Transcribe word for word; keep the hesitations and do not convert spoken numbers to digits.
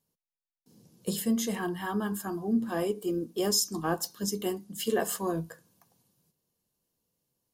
Ich wünsche Herrn Herman Van Rompuy, dem ersten Ratspräsidenten, viel Erfolg.